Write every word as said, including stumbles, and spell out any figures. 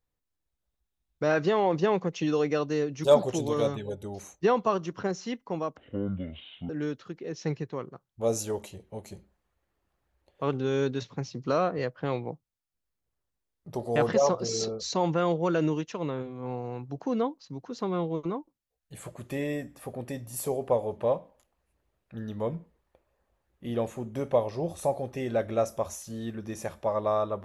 Bah, viens, on, viens, on continue de regarder. Du Viens, on coup, continue de pour, euh, regarder, ouais, de ouf. viens, on part du principe qu'on va prendre le truc cinq étoiles, là. Vas-y, ok, ok. On part de, de ce principe-là, et après, on va. Donc on Et après, cent regarde. euh, cent vingt euros la nourriture, on a on- beaucoup, non? C'est beaucoup, cent vingt euros, non? il faut coûter, il faut compter dix euros par repas, minimum. Et il en faut deux par jour, sans compter la glace par-ci, le dessert par-là, la